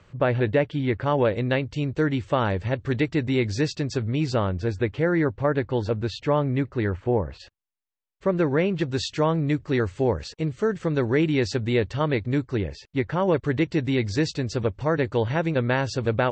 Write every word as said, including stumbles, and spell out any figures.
by Hideki Yukawa in nineteen thirty-five had predicted the existence of mesons as the carrier particles of the strong nuclear force. From the range of the strong nuclear force inferred from the radius of the atomic nucleus, Yukawa predicted the existence of a particle having a mass of about